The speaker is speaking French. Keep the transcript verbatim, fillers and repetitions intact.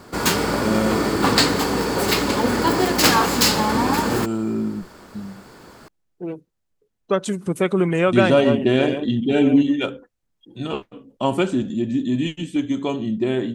Euh, Oui. Toi, tu préfères que le meilleur gagne. Déjà, Inter, Inter, oui. Non, en fait, c'est- il dit, il dit juste que comme Inter,